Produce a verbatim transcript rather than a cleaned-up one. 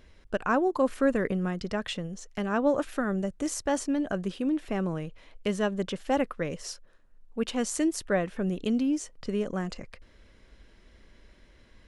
But I will go further in my deductions, and I will affirm that this specimen of the human family is of the Japhetic race, which has since spread from the Indies to the Atlantic.